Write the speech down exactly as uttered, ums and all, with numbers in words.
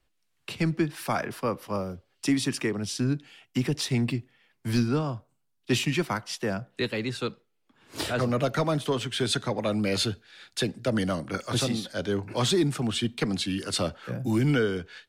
kæmpe fejl fra, fra tv-selskabernes side, ikke at tænke videre. Det synes jeg faktisk, det er. Det er rigtig sundt. Altså, når der kommer en stor succes, så kommer der en masse ting, der minder om det. Og præcis. Sådan er det jo. Også inden for musik, kan man sige. Altså, ja. uden øh,